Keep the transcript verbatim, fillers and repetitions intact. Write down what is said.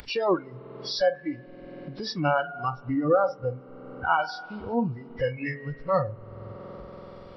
"Surely," said he, "this man must be your husband, as he only can live with her."